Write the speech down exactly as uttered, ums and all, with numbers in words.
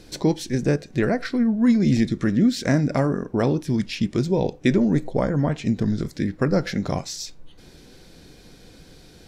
scopes is that they're actually really easy to produce and are relatively cheap as well. They don't require much in terms of the production costs.